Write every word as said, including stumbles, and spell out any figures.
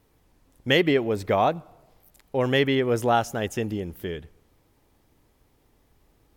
Maybe it was God, or maybe it was last night's Indian food.